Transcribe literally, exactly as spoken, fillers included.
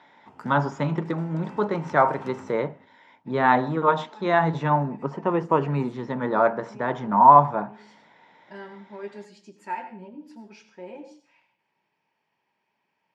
Mas o centro tem muito potencial para crescer. E aí eu acho que a região, você talvez pode me dizer melhor, da Cidade Nova. Ähm, heute sich die Zeit nehmen zum Gespräch.